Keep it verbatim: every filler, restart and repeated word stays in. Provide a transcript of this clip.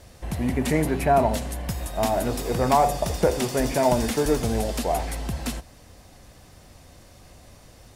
So you can change the channel, uh, and if, if they're not set to the same channel on your triggers, then they won't flash.